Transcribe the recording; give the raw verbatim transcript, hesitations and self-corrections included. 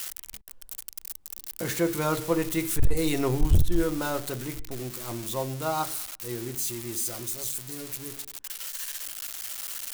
Ein Stück Weltpolitik für die eine Haustür, meldet der Blickpunkt am Sonntag, der ja witzig wie es samstags verdeelt wird.